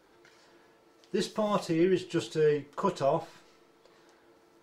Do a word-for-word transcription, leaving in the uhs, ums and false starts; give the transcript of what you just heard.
This part here is just a cut off